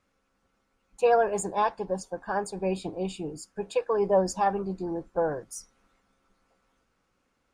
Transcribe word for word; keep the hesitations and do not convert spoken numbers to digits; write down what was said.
Taylor is an activist for conservation issues, particularly those having to do with birds.